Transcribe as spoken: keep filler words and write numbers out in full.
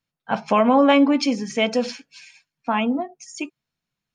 A formal language is a set of finite sequences.